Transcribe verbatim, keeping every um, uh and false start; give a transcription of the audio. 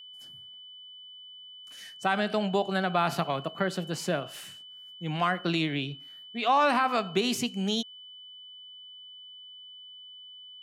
Sabi itong book na nabasa ko, The Curse of the Self, ni Mark Leary, we all have a basic need